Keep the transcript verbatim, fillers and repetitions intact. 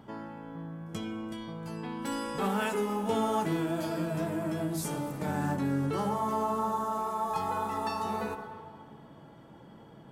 By the waters of Babylon.